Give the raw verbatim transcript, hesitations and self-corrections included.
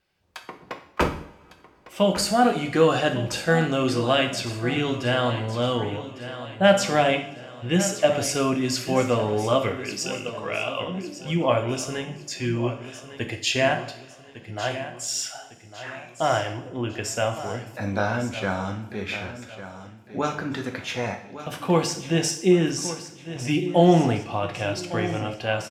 Folks, why don't you go ahead and turn those lights real down low? That's right, this episode is for the lovers in the crowd. You are listening to the Kachat Nights. I'm Lucas Southworth. And I'm John Bishop. Welcome to the Kachat. Of course, this is the only podcast brave enough to ask